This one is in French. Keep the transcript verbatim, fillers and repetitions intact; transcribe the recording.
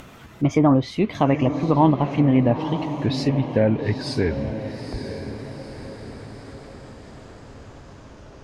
Mais c'est dans le sucre, avec la plus grande raffinerie d'Afrique, que Cevital excelle.